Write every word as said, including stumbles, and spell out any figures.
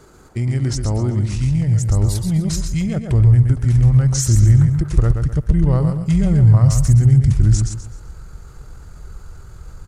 en el estado de Virginia, en Estados Unidos, y actualmente tiene una excelente práctica privada y además tiene veintitrés